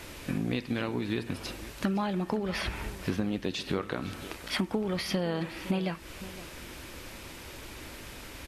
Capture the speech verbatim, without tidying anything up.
Имеет мировую известность. Ta on maailmakuulus. See знаменитая четверка. See on kuulus neljak.